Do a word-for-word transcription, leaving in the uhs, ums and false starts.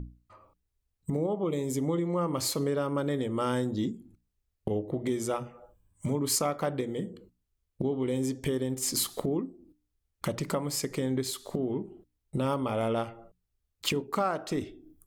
Mu w'obulenzi mulimu amasomero amanene mangi okugeza Mulusa Academy, w'obulenzi Parents School, Katikamu Secondary School n'amalala. Kyokka ate